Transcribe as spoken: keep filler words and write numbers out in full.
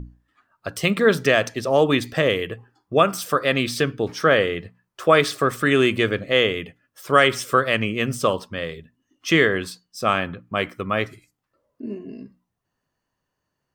A tinker's debt is always paid, once for any simple trade, twice for freely given aid, thrice for any insult made. Cheers, signed Mike the Mighty. Hmm.